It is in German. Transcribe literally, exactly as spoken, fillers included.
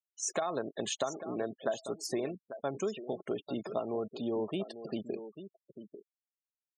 Skalen entstanden im Pleistozän beim Durchbruch durch die Granodiorit-Riegel.